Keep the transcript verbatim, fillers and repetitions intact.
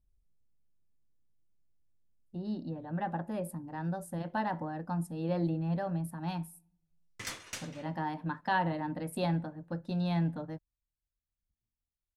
Sí, y el hombre aparte desangrándose para poder conseguir el dinero mes a mes, porque era cada vez más caro, eran trescientos, después quinientos.